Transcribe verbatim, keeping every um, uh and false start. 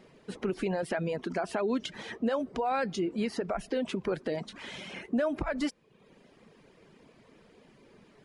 para o financiamento da saúde, não pode, isso é bastante importante, não pode